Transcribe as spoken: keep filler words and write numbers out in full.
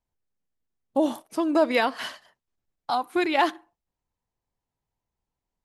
어, 정답이야. 아프리아.